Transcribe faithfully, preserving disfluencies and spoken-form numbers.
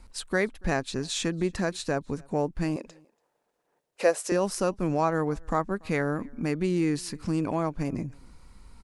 Scraped patches should be touched up with cold paint. Castile soap and water with proper care may be used to clean oil painting.